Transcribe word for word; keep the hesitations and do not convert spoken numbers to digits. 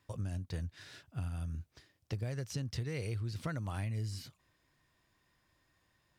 development. And um, the guy that's in today, who's a friend of mine, is